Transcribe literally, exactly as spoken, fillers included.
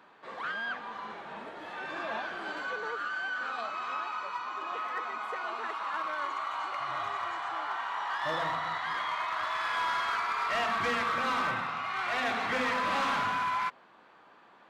F B K! F B K!